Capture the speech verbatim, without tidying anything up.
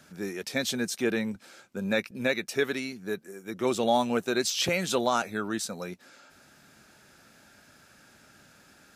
the attention it's getting, the neg negativity that, that goes along with it. It's changed a lot here recently.